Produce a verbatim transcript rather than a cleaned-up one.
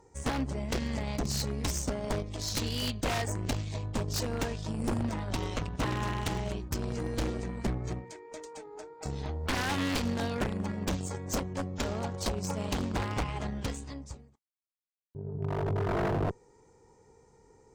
something that you said, 'cause she doesn't get your humor like I do. I'm in the room, it's a typical Tuesday night. I'm listening to